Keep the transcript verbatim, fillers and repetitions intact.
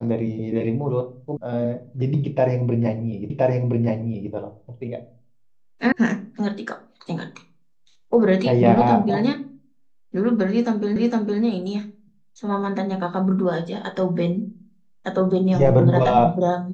dari dari mulut. Eh, jadi gitar yang bernyanyi, gitar yang bernyanyi gitu loh. Ngerti nggak? Ah, ngerti kok, ngerti ngerti. Oh berarti dulu Kayak tampilnya, dulu berarti tampilnya tampilnya ini ya, sama mantannya kakak berdua aja atau band atau band yang ya beneran berdua, ada drum.